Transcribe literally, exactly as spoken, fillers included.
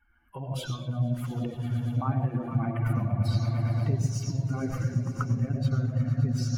Also known for the minor microphones. This small diaphragm condenser is